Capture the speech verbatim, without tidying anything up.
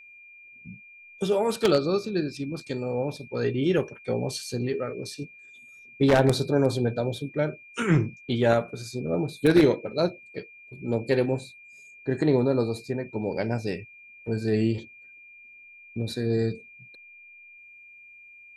Pues vamos con las dos y les decimos que no vamos a poder ir o porque vamos a salir o algo así. Y ya nosotros nos inventamos un plan y ya pues así nos vamos. Yo digo, ¿verdad? Que no queremos, creo que ninguno de los dos tiene como ganas de, pues de ir. No sé,